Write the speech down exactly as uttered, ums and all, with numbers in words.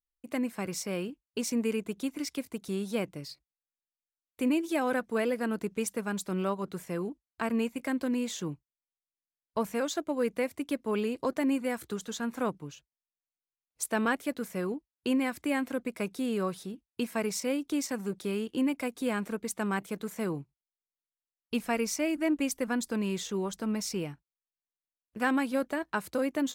Ήταν οι Φαρισαίοι, οι συντηρητικοί θρησκευτικοί ηγέτες. Την ίδια ώρα που έλεγαν ότι πίστευαν στον Λόγο του Θεού, αρνήθηκαν τον Ιησού. Ο Θεός απογοητεύτηκε πολύ όταν είδε αυτούς τους ανθρώπους. Στα μάτια του Θεού, είναι αυτοί οι άνθρωποι κακοί ή όχι? Οι Φαρισαίοι και οι Σαδδουκαίοι είναι κακοί άνθρωποι στα μάτια του Θεού. Οι Φαρισαίοι δεν πίστευαν στον Ιησού ως τον Μεσσία. Γάμα γιώτα, αυτό ήταν